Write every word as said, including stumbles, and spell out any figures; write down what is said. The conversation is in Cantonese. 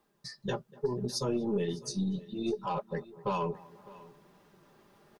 一般雖未至於壓力煲